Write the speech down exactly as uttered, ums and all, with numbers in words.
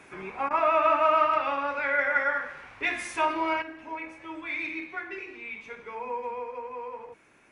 The other, if someone points the way for me to go.